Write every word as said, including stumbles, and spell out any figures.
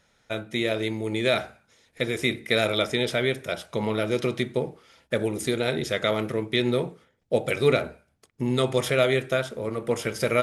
garantía de inmunidad. Es decir, que las relaciones abiertas, como las de otro tipo, evolucionan y se acaban rompiendo o perduran. No por ser abiertas o no por ser cerradas,